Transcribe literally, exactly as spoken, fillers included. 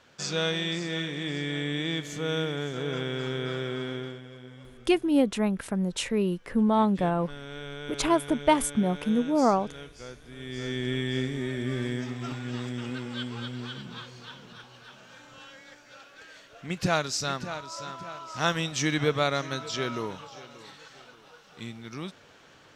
Give me a drink from the tree Kumango, which has the best milk in the world. میترسم همینجوری ببرمت جلو این روز